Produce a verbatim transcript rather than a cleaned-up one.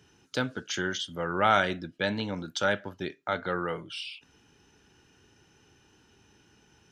Temperatures vary depending on the type of the agarose.